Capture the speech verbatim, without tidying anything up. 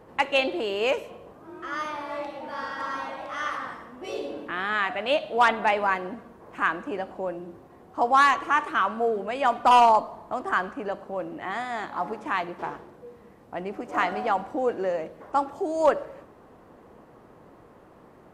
again please I buy a bin อ่าตอนนี้ one by one ถามทีละคนเพราะว่าถ้าถามหมู่ไม่ยอมตอบต้องถามทีละคนอ่าเอาผู้ชายดีกว่าวันนี้ผู้ชายไม่ยอมพูดเลยต้องพูด